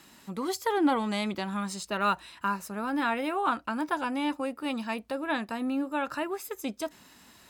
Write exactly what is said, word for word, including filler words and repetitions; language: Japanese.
どうしてるんだろうねみたいな話したら、あそれはねあれよ あ, あなたがね保育園に入ったぐらいのタイミングから介護施設行っちゃっ